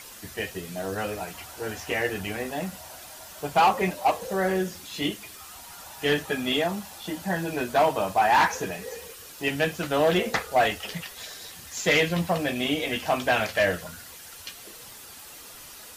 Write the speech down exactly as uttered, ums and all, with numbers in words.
two fifty, and they're really like really scared to do anything. The Falcon up throws Sheik, goes to Neum. Sheik turns into Zelda by accident. The invincibility like saves him from the knee, and he comes down and fairs him.